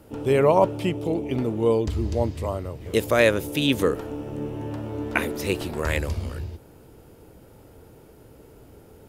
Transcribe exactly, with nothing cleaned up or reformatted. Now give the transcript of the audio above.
There are people in the world who want rhino. If I have a fever, I'm taking rhino horn.